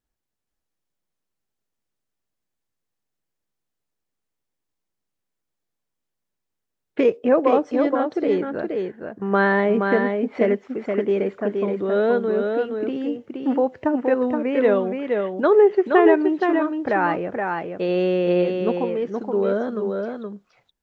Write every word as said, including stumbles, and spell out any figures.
Eu gosto eu de gosto natureza, de natureza, mas, mas sendo sincera, se escolher a estação do ano, eu sempre, sempre vou optar vou pelo optar verão. verão. Não necessariamente, Não necessariamente uma praia. Uma praia. É, no começo, no começo do ano, do ano